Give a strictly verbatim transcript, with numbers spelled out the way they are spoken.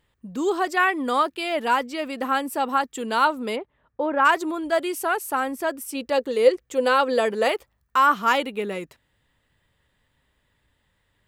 दू हजार नओ के राज्य विधानसभा चुनाव मे ओ राजमुन्दरी सँ सांसद सीटक लेल चुनाव लड़लथि आ हारि गेलथि।